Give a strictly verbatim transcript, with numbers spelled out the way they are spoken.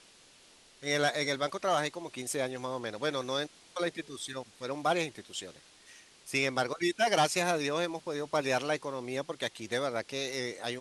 En el, en el banco trabajé como quince años más o menos. Bueno, no en toda la institución, fueron varias instituciones. Sin embargo, ahorita, gracias a Dios, hemos podido paliar la economía porque aquí de verdad que eh, hay